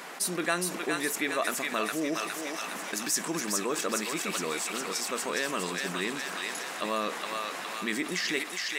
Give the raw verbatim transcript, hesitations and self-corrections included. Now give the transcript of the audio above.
begangen und jetzt gehen wir einfach mal hoch. Das ist ein bisschen komisch, wenn man läuft, aber nicht wirklich läuft. Ne? Das ist bei V R immer so ein Problem. Aber mir wird nicht schlecht.